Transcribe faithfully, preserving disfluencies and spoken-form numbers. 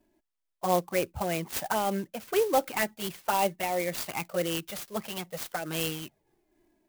All great points. Um, if we look at the five barriers to equity, just looking at this from a